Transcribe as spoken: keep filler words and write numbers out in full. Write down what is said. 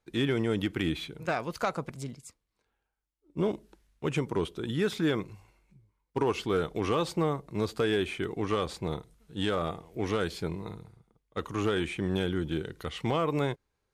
или у него депрессия. Да, вот как определить? Ну, очень просто. Если прошлое ужасно, настоящее ужасно, я ужасен, окружающие меня люди кошмарны,